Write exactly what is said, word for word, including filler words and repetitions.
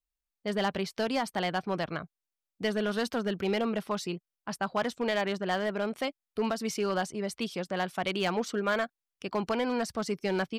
desde la prehistoria hasta la Edad Moderna. Desde los restos del primer hombre fósil hasta ajuares funerarios de la Edad de Bronce, tumbas visigodas y vestigios de la alfarería musulmana que componen una exposición nacida